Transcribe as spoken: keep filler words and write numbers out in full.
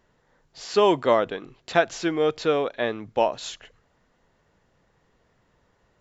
Seoul Garden, Tatsumoto and Bosc.